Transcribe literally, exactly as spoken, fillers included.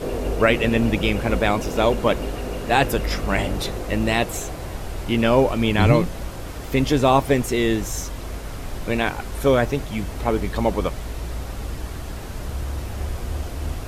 right? And then the game kind of balances out, but that's a trend. And that's, you know, I mean, mm-hmm. I don't, Finch's offense is, I mean, I, Phil, I think you probably could come up with a